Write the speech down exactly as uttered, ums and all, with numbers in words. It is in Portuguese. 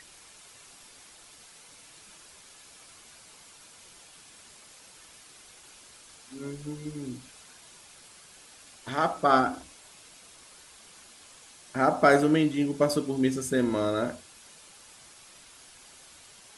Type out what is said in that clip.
Hum, rapaz, rapaz, o mendigo passou por mim essa semana.